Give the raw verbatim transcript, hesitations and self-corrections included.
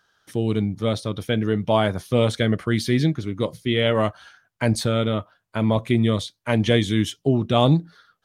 forward and versatile defender in by the first game of pre-season, because we've got Vieira and Turner and Marquinhos and Jesus all done.